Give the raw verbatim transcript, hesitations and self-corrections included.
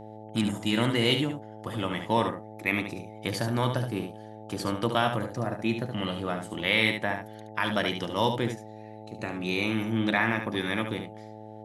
y nos dieron de ello pues lo mejor. Créeme que esas notas que, que son tocadas por estos artistas como los Iván Zuleta, Alvarito López, que también es un gran acordeonero que